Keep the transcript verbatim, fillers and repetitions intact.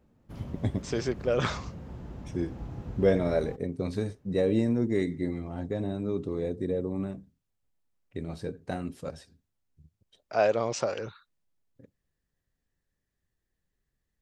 Sí, sí, claro. Sí. Bueno, dale. Entonces, ya viendo que, que me vas ganando, te voy a tirar una que no sea tan fácil. A ver, vamos a ver.